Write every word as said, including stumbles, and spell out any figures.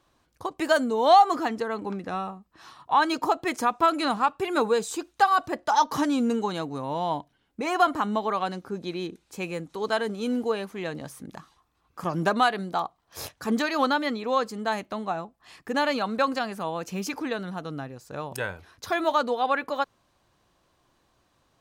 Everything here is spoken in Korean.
커피가 너무 간절한 겁니다. 아니 커피 자판기는 하필이면 왜 식당 앞에 떡하니 있는 거냐고요. 매번 밥 먹으러 가는 그 길이 제겐 또 다른 인고의 훈련이었습니다. 그런단 말입니다. 간절히 원하면 이루어진다 했던가요? 그날은 연병장에서 제식 훈련을 하던 날이었어요. 네. 철모가 녹아버릴 것 같...